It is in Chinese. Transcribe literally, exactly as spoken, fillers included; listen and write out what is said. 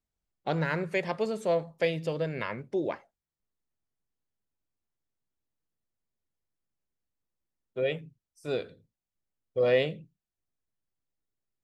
而南非它不是说非洲的南部啊。对，是，对，